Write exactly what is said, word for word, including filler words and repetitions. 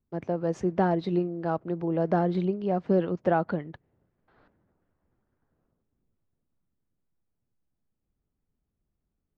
मतलब ऐसे दार्जिलिंग आपने बोला, दार्जिलिंग या फिर उत्तराखंड?